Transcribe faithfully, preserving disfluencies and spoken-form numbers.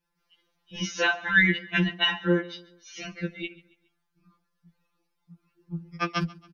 He suffered an effort syncope.